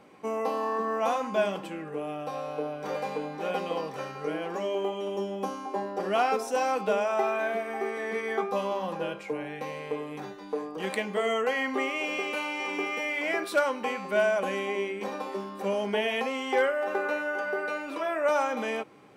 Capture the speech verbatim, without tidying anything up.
I'm bound to ride the Northern Railroad, perhaps I'll die upon that train. You can bury me in some deep valley for many years where I may